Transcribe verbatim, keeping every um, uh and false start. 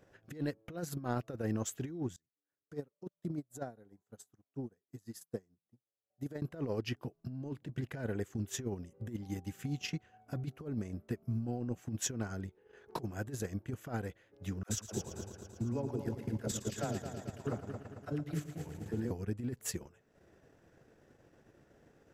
viene plasmata dai nostri usi. Per ottimizzare le infrastrutture esistenti, diventa logico moltiplicare le funzioni degli edifici abitualmente monofunzionali, come ad esempio fare di una scuola un luogo di attività sociale e culturale al di fuori delle ore di lezione.